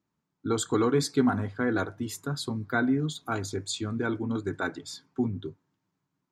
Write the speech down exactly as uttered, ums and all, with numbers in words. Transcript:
Los colores que maneja el artista son cálidos a excepción de algunos detalles.